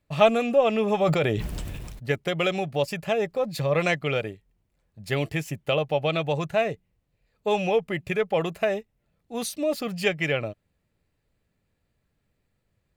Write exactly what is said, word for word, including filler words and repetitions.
ଆନନ୍ଦ ଅନୁଭବ କରେ, ଯେତେବେଳେ ମୁଁ ବସିଥାଏ ଏକ ଝରଣା କୂଳରେ, ଯେଉଁଠି ଶୀତଳ ପବନ ବହୁଥାଏ ଓ ମୋ ପିଠିରେ ପଡ଼ୁଥାଏ ଉଷ୍ମ ସୂର୍ଯ୍ୟକିରଣ।